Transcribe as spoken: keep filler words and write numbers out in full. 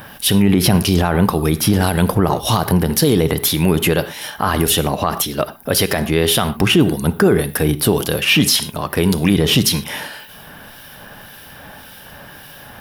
生育率降低啦、人口危机啦、人口老化等等这一类的题目，觉得啊又是老话题了，而且感觉上不是我们个人可以做的事情哦，可以努力的事情。